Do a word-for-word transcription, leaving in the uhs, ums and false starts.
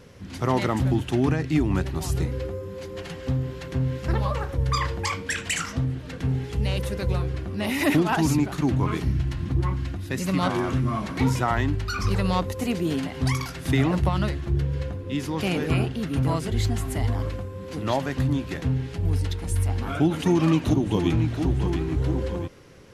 Program kulture i umetnosti. Neću da gledam. Ne, kulturni krugovi. Festival, dizajn. Idemo op tribine. Film. Da ponovim. Izložbe. T V i video. Pozorišna scena. Nove knjige. Muzička scena. Kulturni krugovi.